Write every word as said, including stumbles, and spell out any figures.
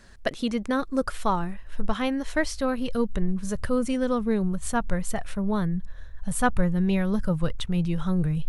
But he did not look far, for behind the first door he opened was a cozy little room with supper set for one, a supper the mere look of which made you hungry.